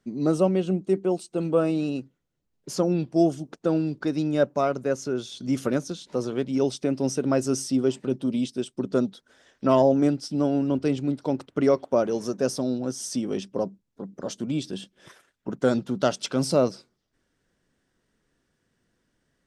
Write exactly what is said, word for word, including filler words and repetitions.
mas ao mesmo tempo eles também são um povo que estão um bocadinho a par dessas diferenças, estás a ver? E eles tentam ser mais acessíveis para turistas, portanto, normalmente não, não tens muito com que te preocupar, eles até são acessíveis para, o- para, para os turistas, portanto, estás descansado.